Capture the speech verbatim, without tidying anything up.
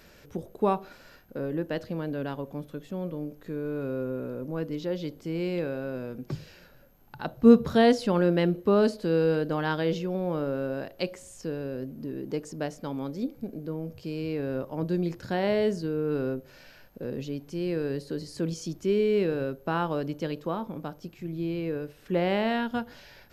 Pourquoi euh, le patrimoine de la reconstruction? Donc euh, moi déjà j'étais euh, à peu près sur le même poste euh, dans la région euh, ex, euh, d'Aix-Basse-Normandie. Donc et, euh, en deux mille treize, euh, euh, j'ai été euh, sollicitée euh, par des territoires, en particulier euh, Flers,